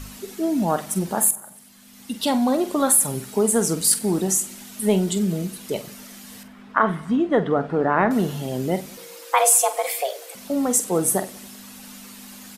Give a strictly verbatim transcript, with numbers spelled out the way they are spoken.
e mortes no passado, e que a manipulação de coisas obscuras vem de muito tempo. A vida do ator Armie Hammer parecia perfeita. Uma esposa